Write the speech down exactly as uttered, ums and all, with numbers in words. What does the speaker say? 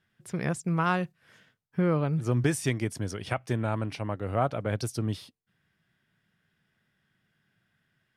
zum ersten Mal hören. So ein bisschen geht's mir so. Ich habe den Namen schon mal gehört, aber hättest du mich